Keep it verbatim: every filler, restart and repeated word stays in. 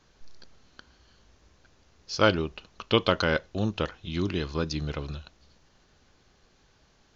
салют кто такая унтер юлия владимировна